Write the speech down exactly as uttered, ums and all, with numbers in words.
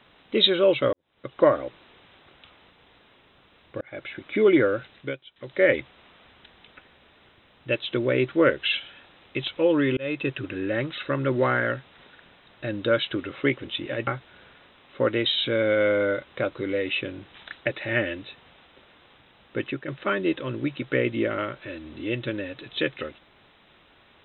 This is also a coil. Perhaps peculiar, but okay. That's the way it works. It's all related to the length from the wire and thus to the frequency. I have for this uh, calculation at hand, but you can find it on Wikipedia and the internet, et cetera.